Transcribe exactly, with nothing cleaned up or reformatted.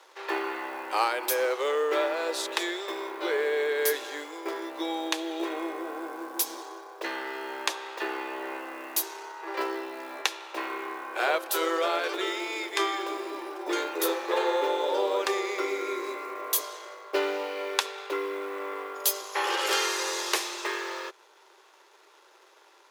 I never ask you where you go. After I leave you in the morning,